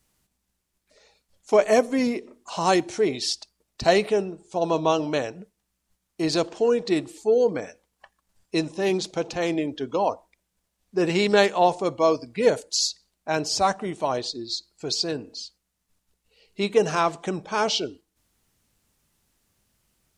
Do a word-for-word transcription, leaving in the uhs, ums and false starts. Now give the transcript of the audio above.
For every high priest taken from among men is appointed for men in things pertaining to God, that he may offer both gifts and sacrifices for sins. He can have compassion